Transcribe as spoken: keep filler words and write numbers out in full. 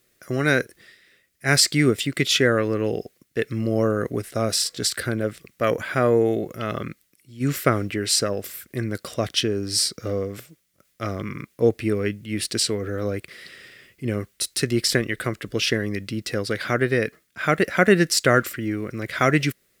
I want to ask you if you could share a little bit more with us, just kind of about how um, you found yourself in the clutches of um, opioid use disorder. Like, you know, t- to the extent you're comfortable sharing the details, like how did it, how did, how did it start for you? And like, how did you